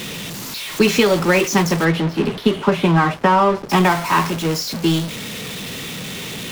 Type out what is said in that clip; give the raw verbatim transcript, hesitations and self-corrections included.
We feel a great sense of urgency to keep pushing ourselves and our packages to be